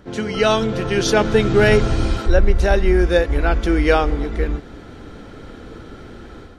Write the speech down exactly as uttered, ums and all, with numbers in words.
Too young to do something great? Let me tell you that you're not too young. You can